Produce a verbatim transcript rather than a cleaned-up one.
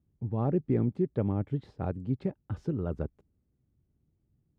وارٕ پیمٕتہِ ٹماٹرٕچ سادٕگی چھےٚ اصل لذت ۔